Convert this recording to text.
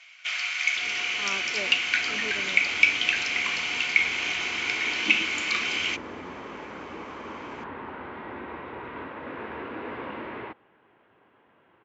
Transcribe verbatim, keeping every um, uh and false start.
啊，对，黑黑的那个。